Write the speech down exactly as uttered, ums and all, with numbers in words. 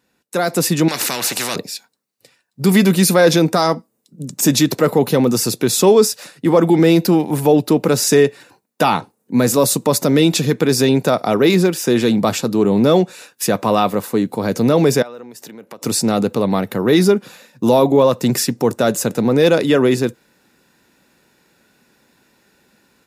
trata-se de uma falsa equivalência. Duvido que isso vai adiantar ser dito para qualquer uma dessas pessoas, e o argumento voltou para ser, tá, mas ela supostamente representa a Razer, seja embaixadora ou não, se a palavra foi correta ou não, mas ela era uma streamer patrocinada pela marca Razer, logo ela tem que se portar de certa maneira, e a Razer